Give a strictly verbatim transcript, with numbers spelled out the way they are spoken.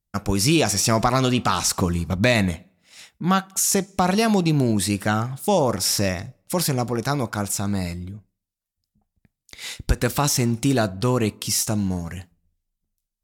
una poesia, se stiamo parlando di pascoli, va bene. Ma se parliamo di musica, forse, forse il napoletano calza meglio. Per te fa sentire l'adore chi sta amore.